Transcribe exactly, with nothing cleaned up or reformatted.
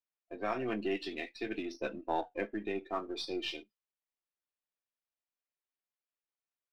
I value engaging activities that involve everyday conversation.